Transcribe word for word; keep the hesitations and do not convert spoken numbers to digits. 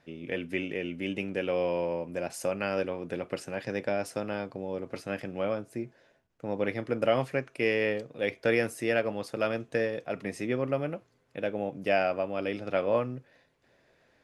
El, el, buil- el building de, los de la zona, de los, de los personajes de cada zona, como de los personajes nuevos en sí. Como por ejemplo en Dragonflight, que la historia en sí era como solamente, al principio por lo menos, era como ya vamos a la Isla Dragón